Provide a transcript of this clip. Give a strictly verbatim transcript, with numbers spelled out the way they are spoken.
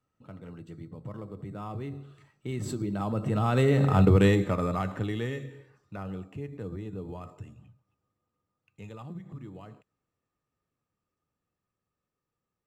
கண்களை விட்டு ஜெபிப்போம். பரலோக பிதாவே, இயேசுவின் நாமத்தினாலே ஆண்டவரே, கடந்த நாட்களிலே நாங்கள் கேட்ட வேத வார்த்தை எங்கள் ஆவிக்குரிய வாழ்க்கை